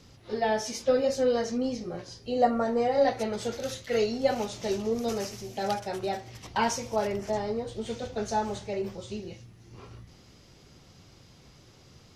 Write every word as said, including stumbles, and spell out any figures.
las historias son las mismas y la manera en la que nosotros creíamos que el mundo necesitaba cambiar hace cuarenta años, nosotros pensábamos que era imposible.